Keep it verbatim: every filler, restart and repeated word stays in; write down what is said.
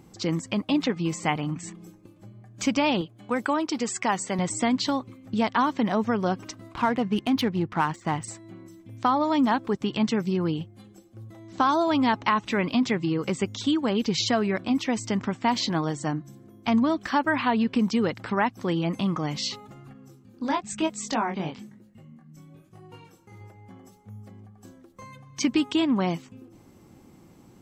questions in interview settings. Today, we're going to discuss an essential, yet often overlooked, part of the interview process: following up with the interviewee. Following up after an interview is a key way to show your interest and professionalism, and we'll cover how you can do it correctly in English. Let's get started. To begin with,